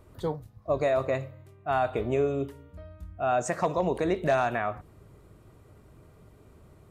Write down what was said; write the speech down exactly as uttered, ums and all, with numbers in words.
chung. Ok ok. À, kiểu như à, sẽ không có một cái leader nào